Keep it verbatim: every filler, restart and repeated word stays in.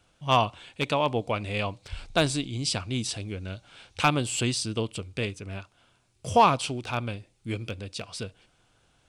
啊，诶，跟我没关系哦。但是影响力成员呢，他们随时都准备怎么样跨出他们原本的角色。